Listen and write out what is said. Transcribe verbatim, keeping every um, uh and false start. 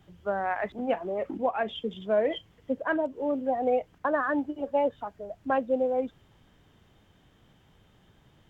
يعني what I should vote. بس أنا بقول يعني أنا عندي غير شكل my generation